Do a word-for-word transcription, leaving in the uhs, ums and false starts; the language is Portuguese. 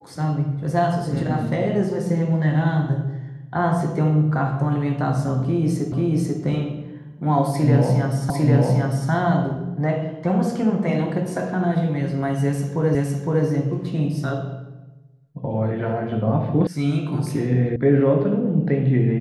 sabe? Tipo assim, ah, se você tirar Uhum. férias, vai ser remunerada. Ah, você tem um cartão alimentação aqui, isso aqui, você tem um auxílio assim, Nó, ass- auxílio assim assado, né? Tem umas que não tem, não, que é de sacanagem mesmo, mas essa, por, essa, por exemplo, tinha, sabe? ó, aí já, já dá uma força, Sim, com certeza. porque P J não tem direito.